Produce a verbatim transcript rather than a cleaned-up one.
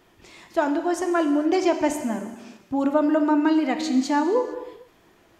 so అందుకోసం వాళ్ళు ముందే చెప్పేస్తున్నారు, పూర్వంలో మమ్మల్ని రక్షించావు,